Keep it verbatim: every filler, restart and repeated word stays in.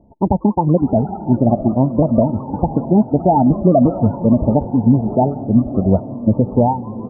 En passant par l'habitat, on se le reprendra d'ordre, parce que science de quoi à muscler la boucle de notre vertige musicale de muscle doigt. Mais ce soir,